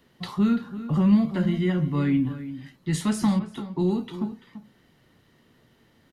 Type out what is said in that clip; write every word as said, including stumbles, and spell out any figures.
Entre eux remonte la rivière Boyne. Les soixante autres